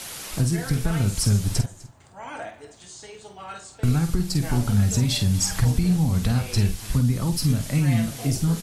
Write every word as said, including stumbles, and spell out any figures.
as it develops over time. Collaborative organizations can be more adaptive when the ultimate aim is not